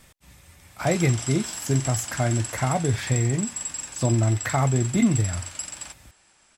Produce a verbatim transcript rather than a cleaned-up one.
Eigentlich sind das keine Kabelschellen, sondern Kabelbinder.